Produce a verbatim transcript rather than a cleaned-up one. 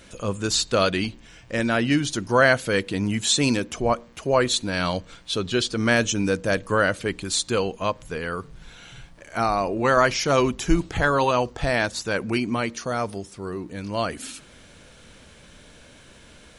of this study, and I used a graphic, and you've seen it tw- twice now, so just imagine that that graphic is still up there, uh, where I show two parallel paths that we might travel through in life.